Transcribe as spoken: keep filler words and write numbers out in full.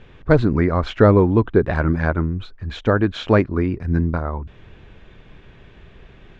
Presently Ostrello looked at Adam Adams and started slightly and then bowed.